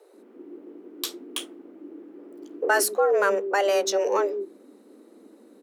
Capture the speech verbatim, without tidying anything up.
Baskul mam ɓaleejum on.